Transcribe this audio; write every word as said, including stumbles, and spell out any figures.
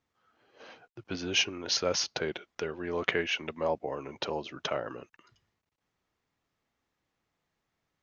The position necessitated their relocation to Melbourne until his retirement.